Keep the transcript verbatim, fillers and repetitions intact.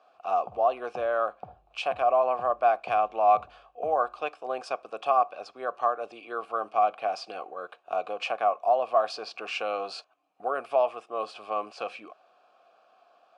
Uh, while you're there, check out all of our back catalog, or click the links up at the top as we are part of the Earworm Podcast Network. Uh, go check out all of our sister shows. We're involved with most of them, so if you